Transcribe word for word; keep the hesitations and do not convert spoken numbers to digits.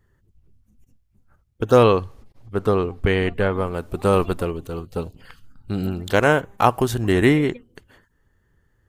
Betul, betul, beda banget. Betul, betul, betul, betul. Mm-mm. Karena aku sendiri